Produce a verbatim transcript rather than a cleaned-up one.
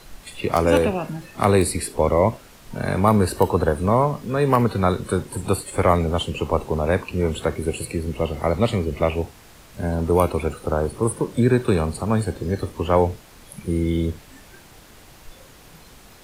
ale, ale jest ich sporo. Mamy spoko drewno, no i mamy te, te, te dosyć feralne w naszym przypadku nalepki. Nie wiem, czy takie ze wszystkich egzemplarzach, ale w naszym egzemplarzu była to rzecz, która jest po prostu irytująca. No niestety mnie to wkurzało i